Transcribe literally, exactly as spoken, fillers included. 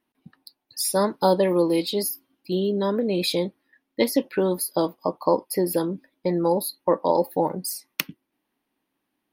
Some other religious denomination disapproves of occultism in most or all forms.